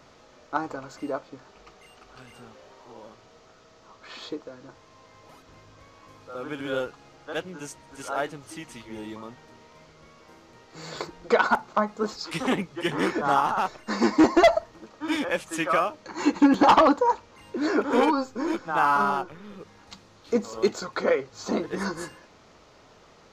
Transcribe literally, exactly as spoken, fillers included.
Alter, was geht ab hier? Alter, boah. Oh shit, Alter. Da wird wieder... Wetten, das, das Item zieht sich wieder jemand. God, fuck das Spiel. Na. F C K? Lauter? Who's? Na. It's, it's okay. Say